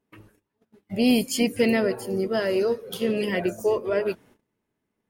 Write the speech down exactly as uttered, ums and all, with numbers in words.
b'iyi kipe n'abakinnyi bayo by'umwihariko babigaragaje.